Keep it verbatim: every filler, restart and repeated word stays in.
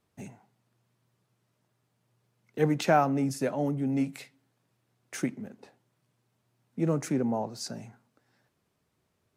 Every child needs their own unique treatment. You don't treat them all the same.